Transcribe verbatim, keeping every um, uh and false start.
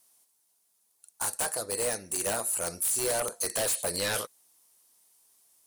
Ataka berean dira frantziar eta espainiar